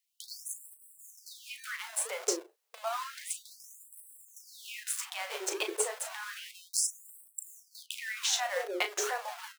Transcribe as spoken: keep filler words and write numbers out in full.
Instant mode used to get into insensibility. Fury shuddered and trembled with